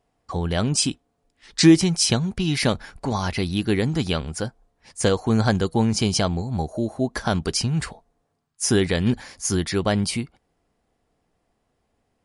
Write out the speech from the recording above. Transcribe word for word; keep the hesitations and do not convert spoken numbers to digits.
口凉气，只见墙壁上挂着一个人的影子，在昏暗的光线下模模糊糊看不清楚。此人四肢弯曲，